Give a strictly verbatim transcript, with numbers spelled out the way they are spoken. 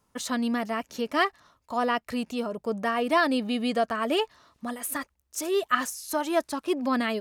प्रदर्शनीमा राखिएका कलाकृतिहरूको दायरा अनि विविधताले मलाई साँच्चै आश्चर्यचकित बनायो।